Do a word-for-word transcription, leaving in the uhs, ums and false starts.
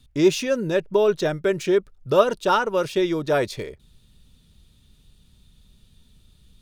Asian netball championship દર ચાર વર્ષે યોજાય છે.